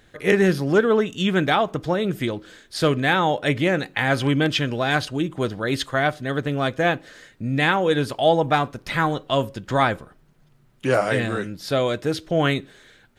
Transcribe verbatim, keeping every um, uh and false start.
It has literally evened out the playing field. So now, again, as we mentioned last week with racecraft and everything like that, now it is all about the talent of the driver. Yeah, I and agree. And so at this point,